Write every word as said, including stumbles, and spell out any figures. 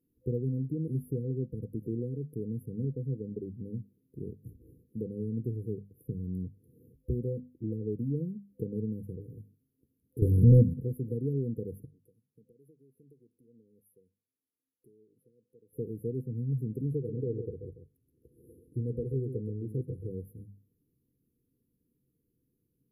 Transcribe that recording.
Pero bueno, él tiene hizo algo particular que no sé, no me pasa con Britney, que bueno, obviamente eso es femenino, pero la vería tener una enfermedad. Eh, me resultaría bien interesante. Me parece que hay gente que tiene eso, que por ser esos niños intrínsecamente de lo perfecto. Y me parece que también dice que es eso.